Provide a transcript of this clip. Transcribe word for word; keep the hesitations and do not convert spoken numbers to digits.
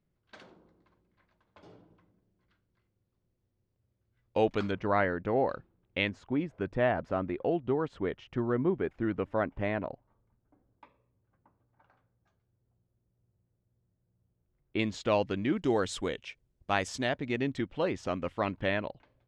Open the dryer door and squeeze the tabs on the old door switch to remove it through the front panel. Install the new door switch by snapping it into place on the front panel.